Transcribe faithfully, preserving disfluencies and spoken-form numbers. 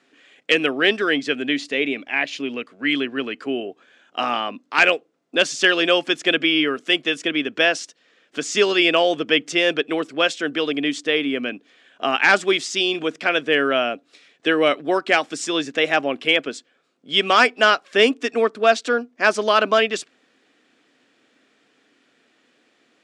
And the renderings of the new stadium actually look really, really cool. Um, I don't necessarily know if it's going to be or think that it's going to be the best facility in all of the Big Ten, but Northwestern building a new stadium. And uh, as we've seen with kind of their, uh, their uh, workout facilities that they have on campus, you might not think that Northwestern has a lot of money to spend.